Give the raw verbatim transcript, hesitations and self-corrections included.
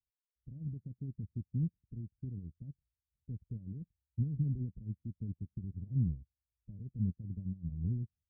Правда, какой-то пикник спроектировал так, что в туалет можно было пройти только через ванную, поэтому, когда мама мылась,